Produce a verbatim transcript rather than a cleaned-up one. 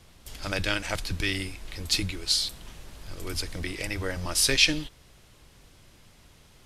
and they don't have to be contiguous. In other words, they can be anywhere in my session.